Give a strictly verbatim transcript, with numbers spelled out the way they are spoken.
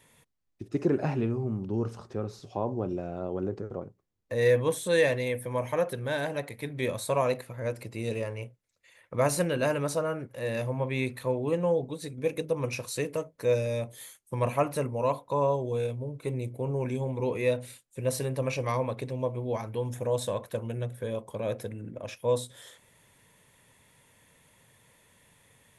تفتكر الاهل لهم دور في اختيار الصحاب ولا ولا انت ايه رايك؟ إيه، بص يعني في مرحلة ما أهلك أكيد بيأثروا عليك في حاجات كتير يعني. بحس ان الاهل مثلا آه، هما بيكونوا جزء كبير جدا من شخصيتك آه، في مرحلة المراهقة، وممكن يكونوا ليهم رؤية في الناس اللي انت ماشي معاهم. اكيد هما بيبقوا عندهم فراسة اكتر منك في قراءة الاشخاص.